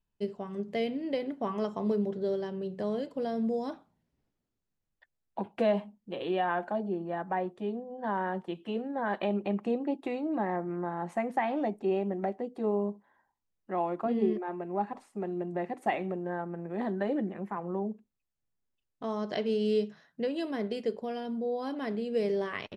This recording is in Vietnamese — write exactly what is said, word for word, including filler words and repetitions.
Thì khoảng đến đến khoảng là khoảng mười một giờ là mình tới Kuala Lumpur á. Ok, vậy à, có gì à, bay chuyến à, chị kiếm à, em em kiếm cái chuyến mà, mà sáng sáng là chị em mình bay tới trưa, rồi có gì Ừ. mà mình qua khách mình mình về khách sạn mình à, mình gửi hành lý mình nhận phòng luôn. Ờ, tại vì nếu như mà đi từ Kuala Lumpur á, mà đi về lại